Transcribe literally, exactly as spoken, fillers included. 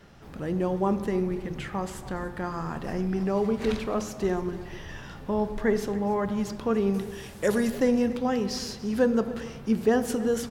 But I know one thing, we can trust our God. I know we can trust him. Oh, praise the Lord. He's putting everything in place, even the events of this